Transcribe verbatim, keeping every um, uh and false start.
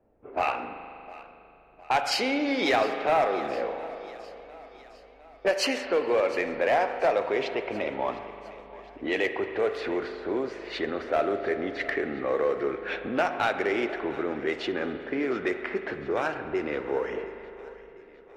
Ați altarul meu. Pe acest ogor din dreapta locuiește Cnemon. El e cu toți ursus și nu salută nici când norodul. N-a agrăit cu vreun vecin întâiul decât doar de nevoie.